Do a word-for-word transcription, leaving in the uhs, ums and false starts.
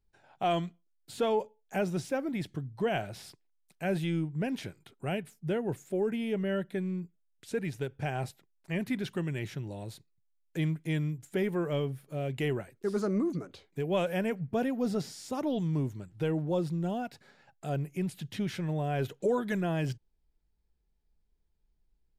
Um, so as the seventies progress, as you mentioned, right, there were forty American cities that passed anti-discrimination laws in in favor of uh, gay rights. It was a movement. It was, and it, but it was a subtle movement. There was not an institutionalized, organized